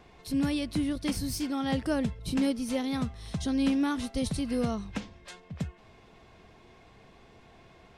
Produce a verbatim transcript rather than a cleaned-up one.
Tu noyais toujours tes soucis dans l'alcool, tu ne disais rien. J'en ai eu marre, je t'ai jeté dehors.